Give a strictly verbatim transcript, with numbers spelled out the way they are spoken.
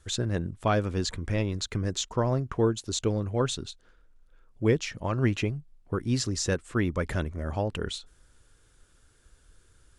Person and five of his companions commenced crawling towards the stolen horses, which, on reaching, were easily set free by cutting their halters.